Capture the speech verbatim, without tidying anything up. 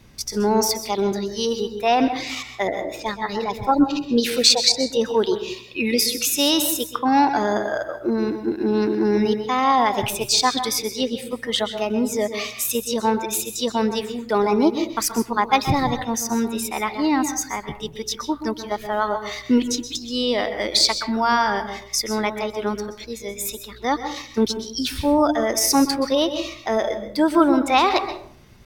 justement ce calendrier, les thèmes, euh, faire varier la forme, mais il faut chercher des relais. Le succès, c'est quand euh, on n'est pas avec cette charge de se dire il faut que j'organise ces dix rendez-vous dans l'année, parce qu'on ne pourra pas le faire avec l'ensemble des salariés, hein, ce sera avec des petits groupes, donc il va falloir multiplier euh, chaque mois, euh, selon la taille de l'entreprise, ces quarts d'heure. Donc il faut euh, s'entourer euh, de volontaires